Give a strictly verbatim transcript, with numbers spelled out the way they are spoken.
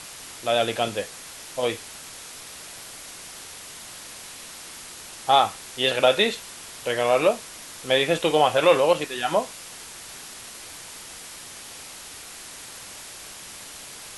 La de Alicante. Hoy. Ah, ¿y es gratis? ¿Recargarlo? ¿Me dices tú cómo hacerlo luego si te llamo?